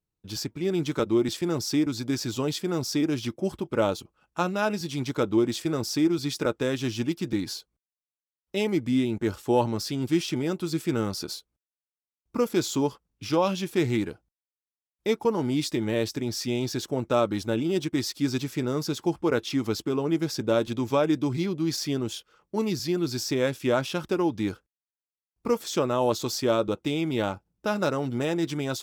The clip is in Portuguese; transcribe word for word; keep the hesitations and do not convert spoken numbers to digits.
Disciplina Indicadores Financeiros e Decisões Financeiras de Curto Prazo, Análise de Indicadores Financeiros e Estratégias de Liquidez. M B A em Performance em Investimentos e Finanças. Professor Jorge Ferreira. Economista e mestre em Ciências Contábeis na linha de pesquisa de Finanças Corporativas pela Universidade do Vale do Rio dos Sinos, Unisinos e C F A Charterholder. Profissional associado à T M A, Turnaround Management